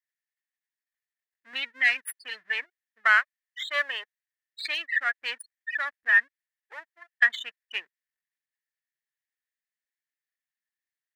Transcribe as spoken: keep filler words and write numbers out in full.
Midnight children বা শেমের সেই সতেজ সপ্রাণ ঔপন্যাসিককে।